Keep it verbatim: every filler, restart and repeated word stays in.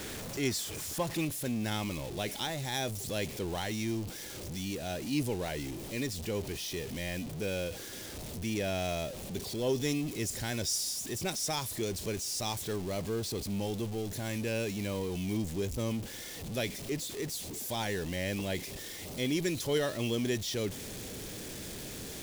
is fucking phenomenal. Like, I have, like, the Ryu, the uh, Evil Ryu, and it's dope as shit, man. The the uh, the clothing is kind of, it's not soft goods, but it's softer rubber, so it's moldable, kind of, you know, it'll move with them. Like, it's it's fire, man. Like, and even Toy Art Unlimited showed